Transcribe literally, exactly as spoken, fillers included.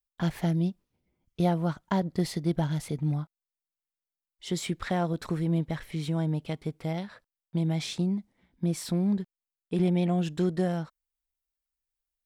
affamé et avoir hâte de se débarrasser de moi. Je suis prêt à retrouver mes perfusions et mes cathéters, mes machines, mes sondes et les mélanges d'odeurs